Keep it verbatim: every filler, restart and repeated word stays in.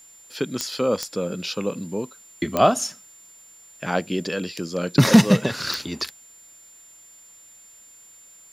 Fitness First da in Charlottenburg. Wie war's? Ja, geht, ehrlich gesagt. Also, geht.